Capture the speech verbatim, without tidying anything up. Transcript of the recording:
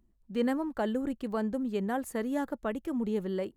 தினமும் கல்லூரிக்கு வந்தும் என்னால் சரியாக படிக்க முடியவில்லை.